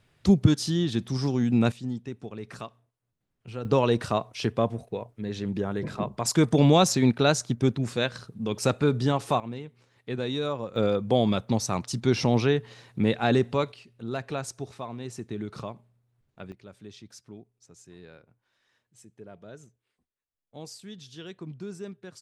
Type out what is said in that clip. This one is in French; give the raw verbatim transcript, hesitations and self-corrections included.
Tout petit, j'ai toujours eu une affinité pour les cras. J'adore les cras, je sais pas pourquoi, mais j'aime bien les cras. Parce que pour moi, c'est une classe qui peut tout faire, donc ça peut bien farmer. Et d'ailleurs, euh, bon, maintenant ça a un petit peu changé, mais à l'époque, la classe pour farmer, c'était le cra, avec la flèche explo, ça c'est, euh, c'était la base. Ensuite, je dirais comme deuxième perso,